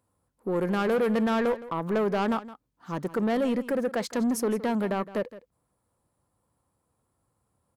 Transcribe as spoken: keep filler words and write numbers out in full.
ஒரு நாளோ ரெண்டு நாளோ அவ்வளவுதானா, அதுக்கு மேல இருக்கிறது கஷ்டம்னு சொல்லிட்டாங்க டாக்டர்.